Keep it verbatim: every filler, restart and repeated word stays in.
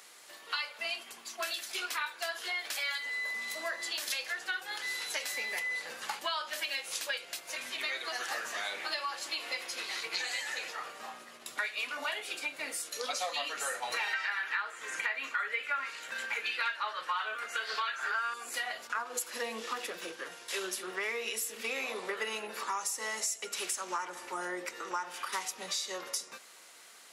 I think twenty-two half dozen and fourteen baker's dozen? sixteen baker's dozen. Well, the thing is, wait, sixteen baker's dozen? Okay, well, it should be fifteen because I didn't take strong talk. Alright, Amber, why don't you take those little sheets that um, Alice is cutting? Are they going, have you got all the bottoms of the boxes um, set? I was cutting parchment paper. It was very, it's a very riveting process. It takes a lot of work, a lot of craftsmanship.